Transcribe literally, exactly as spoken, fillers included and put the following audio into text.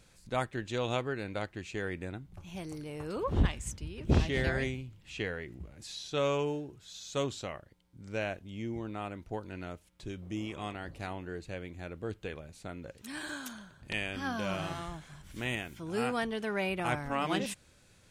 Doctor Jill Hubbard and Doctor Sherry Denham. Hello. Hi, Steve. Hi, Sherry. Sherry, so, so sorry that you were not important enough to be on our calendar as having had a birthday last Sunday. And, oh, uh, man. Flew I, under the radar. I promise.